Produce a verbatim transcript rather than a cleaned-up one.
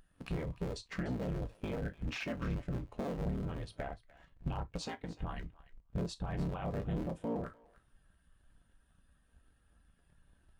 Keoki was trembling with fear and shivering from clothing on his back, knocked a second time, this time louder than before.